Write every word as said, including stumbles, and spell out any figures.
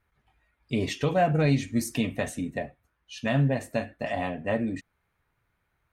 És továbbra is büszkén feszített, s nem vesztette el derűs